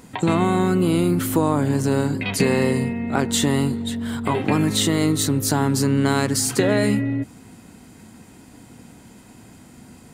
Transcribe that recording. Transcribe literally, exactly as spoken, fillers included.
Longing for the day I change. I wanna change, sometimes the night I stay.